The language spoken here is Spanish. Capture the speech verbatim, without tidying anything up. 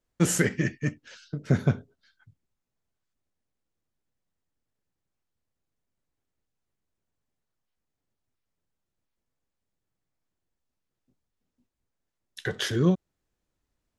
Sí. Qué chido.